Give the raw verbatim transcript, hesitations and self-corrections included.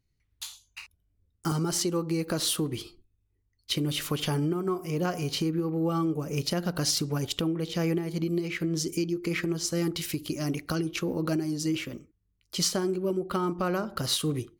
Amasiro g'e Kasubi. Kino kifo kya nnono era eky'ebyobuwangwa ekyakakasibwa ekitongole kya United Nations Educational, Scientific and Cultural Organization. Kisangibwa mu Kampala, Kasubi.